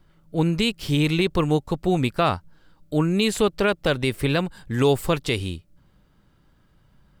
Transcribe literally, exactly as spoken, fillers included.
उं'दी खीरली प्रमुख भूमिका उन्नी सौ तरहत्तर दी फिल्म लोफर च ही।